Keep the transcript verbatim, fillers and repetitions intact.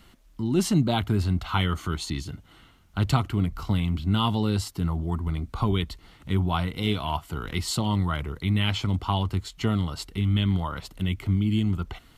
Listen back to this entire first season. I talked to an acclaimed novelist, an award-winning poet, a Y A author, a songwriter, a national politics journalist, a memoirist, and a comedian with a